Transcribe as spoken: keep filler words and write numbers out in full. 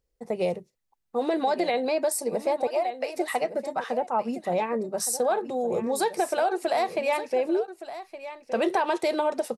تجارب. هما المواد تجارب. العلمية بس اللي يبقى فيها تجارب، بقية الحاجات بتبقى حاجات عبيطة يعني، بس برضه مذاكرة في الأول وفي الآخر يعني، فاهمني؟ طب أنت عملت إيه النهاردة في